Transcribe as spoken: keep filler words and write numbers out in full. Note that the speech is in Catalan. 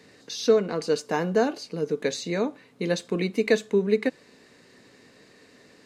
Són els estàndards, l'educació i les polítiques públiques